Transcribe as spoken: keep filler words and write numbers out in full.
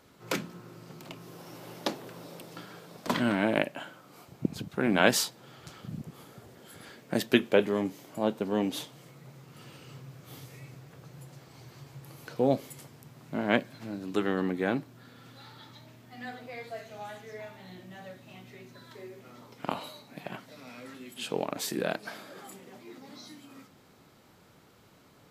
Alright, it's pretty nice. Nice big bedroom. I like the rooms. Cool. Alright, the living room again. And over here is like the laundry room and another pantry for food. Oh, yeah. She'll want to see that.